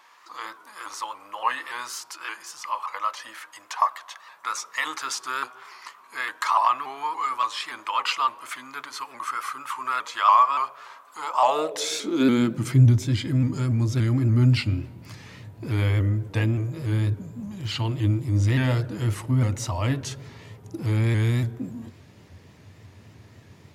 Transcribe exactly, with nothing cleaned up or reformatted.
so neu ist, ist es auch relativ intakt. Das älteste Kanu, was sich hier in Deutschland befindet, ist so ungefähr fünfhundert Jahre alt, befindet sich im Museum in München. Ähm, denn äh, schon in, in sehr äh, früher Zeit äh,